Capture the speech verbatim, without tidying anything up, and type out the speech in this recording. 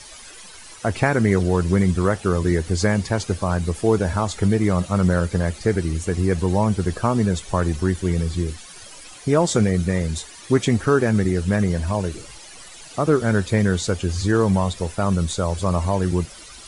Academy Award-winning director Elia Kazan testified before the House Committee on Un-American Activities that he had belonged to the Communist Party briefly in his youth. He also named names, which incurred enmity of many in Hollywood. Other entertainers such as Zero Mostel found themselves on a Hollywood